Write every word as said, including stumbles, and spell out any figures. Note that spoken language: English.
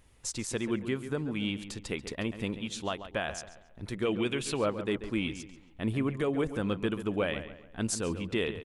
He said he would give them leave to take to anything each liked best, and to go whithersoever they pleased, and he would go with them a bit of the way, and so he did.